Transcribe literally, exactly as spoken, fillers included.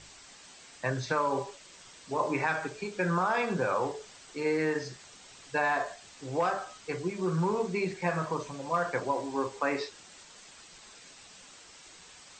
And so what we have to keep in mind, though, is that what if we remove these chemicals from the market, what will replace